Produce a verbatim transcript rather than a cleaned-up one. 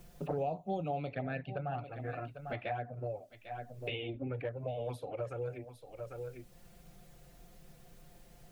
Roaco, no, me queda más cerquita más, me queda, me queda como, me queda como, sí, me queda como dos horas, algo así, dos horas, algo así.